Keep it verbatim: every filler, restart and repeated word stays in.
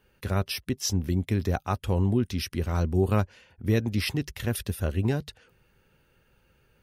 Grad-Spitzenwinkel der Aton-Multispiralbohrer werden die Schnittkräfte verringert